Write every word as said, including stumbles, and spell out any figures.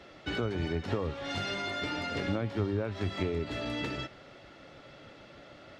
Director y director, no hay que olvidarse que